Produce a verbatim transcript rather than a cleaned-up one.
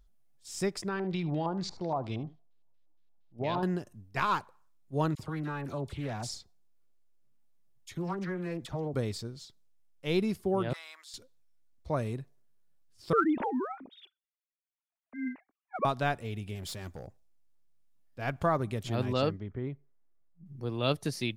six ninety-one slugging, one point one three nine O P S, two hundred eight total bases, eighty-four yep. games played, thirty about that eighty game sample. That'd probably get you a nice love, M V P. Would love to see